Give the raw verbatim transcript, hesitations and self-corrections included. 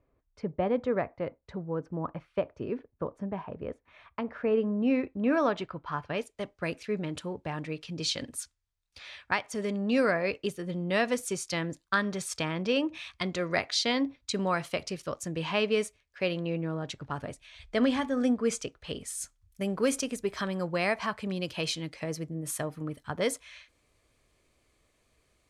to better direct it towards more effective thoughts and behaviors and creating new neurological pathways that break through mental boundary conditions. Right? So the neuro is the nervous system's understanding and direction to more effective thoughts and behaviors, creating new neurological pathways. Then we have the linguistic piece. Linguistic is becoming aware of how communication occurs within the self and with others.